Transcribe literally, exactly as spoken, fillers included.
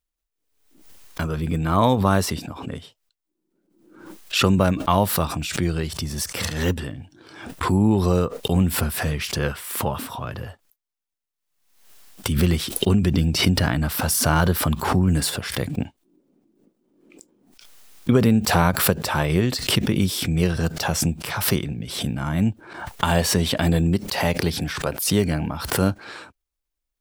Aber wie genau, weiß ich noch nicht. Schon beim Aufwachen spüre ich dieses Kribbeln, pure, unverfälschte Vorfreude. Die will ich unbedingt hinter einer Fassade von Coolness verstecken. Über den Tag verteilt kippe ich mehrere Tassen Kaffee in mich hinein, als ich einen mittäglichen Spaziergang machte,